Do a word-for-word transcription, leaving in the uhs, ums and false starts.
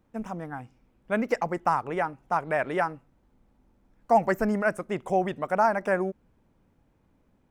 ฉันทำยังไงแล้วนี่แกเอาไปตากหรือยังตากแดดหรือยังกล่องไปรษณีย์มันอาจจะติดโควิดมาก็ได้นะแกรู้